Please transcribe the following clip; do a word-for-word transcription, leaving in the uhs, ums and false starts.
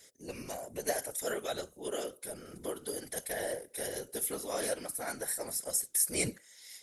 لما بدأت أتفرج على كورة كان برضو أنت ك... كطفل صغير مثلا عندك خمس أو ست سنين،